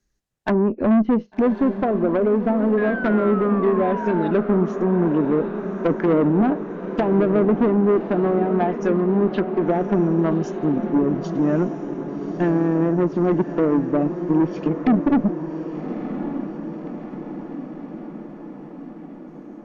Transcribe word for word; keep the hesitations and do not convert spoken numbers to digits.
Hani onun çeşitleri çok fazla var. O yüzden acaba Kanoi'den bir versiyonuyla konuştuğum mu gibi bakıyorum ben. Sen de böyle kendi Kanoi'den versiyonunu çok güzel tanımlamışsın diye düşünüyorum. Ee, hoşuma gitti o yüzden ilişki.